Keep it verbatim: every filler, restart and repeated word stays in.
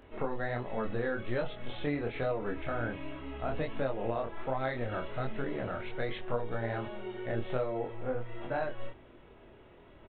program are there just to see the shuttle return. I think they have a lot of pride in our country and our space program, and so uh, that